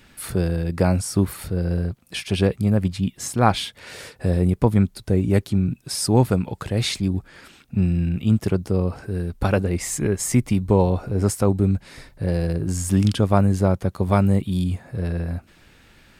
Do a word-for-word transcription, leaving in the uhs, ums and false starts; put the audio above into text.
Gunsów szczerze nienawidzi Slash. Nie powiem tutaj, jakim słowem określił intro do Paradise City, bo zostałbym zlinczowany, zaatakowany i